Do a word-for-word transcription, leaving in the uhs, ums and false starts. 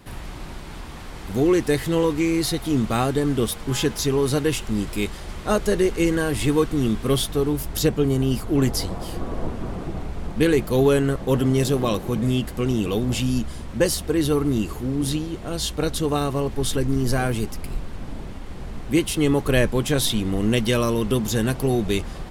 Kvůli technologii se tím pádem dost ušetřilo za deštníky, a tedy i na životním prostoru v přeplněných ulicích. Billy Cohen odměřoval chodník plný louží, bezprizorních chůzí a zpracovával poslední zážitky. Věčně mokré počasí mu nedělalo dobře na klouby